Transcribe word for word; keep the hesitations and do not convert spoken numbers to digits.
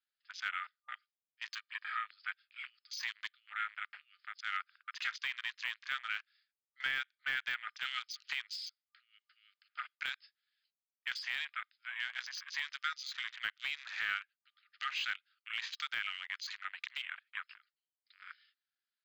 kan säga, mitt uppe i det här, så att låt oss se om det går att ändra på, för att, säga, att kasta in en interimtränare med, med det material som finns på, på, på pappret. Jag ser inte att jag, jag ser inte vem som skulle kunna gå in här på kort varsel och lyfta det laget så himla mycket mer egentligen.